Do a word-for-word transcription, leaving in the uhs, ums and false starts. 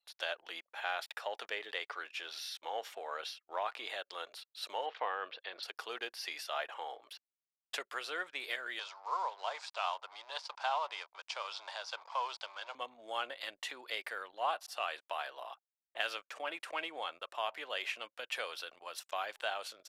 that lead past cultivated acreages, small forests, rocky headlands, small farms, and secluded seaside homes. To preserve the area's rural lifestyle, the municipality of Metchosin has imposed a minimum one and two acre lot size bylaw. As of twenty twenty-one, the population of Metchosin was five thousand